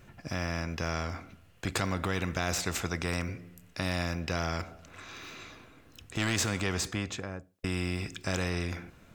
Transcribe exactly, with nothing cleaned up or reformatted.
and uh, become a great ambassador for the game. And uh, he recently gave a speech at the at a